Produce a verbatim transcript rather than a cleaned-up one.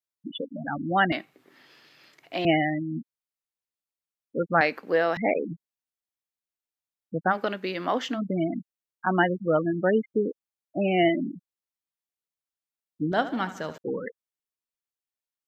when I wanted. And it was like, well, hey, if I'm going to be emotional, then I might as well embrace it and love myself for it.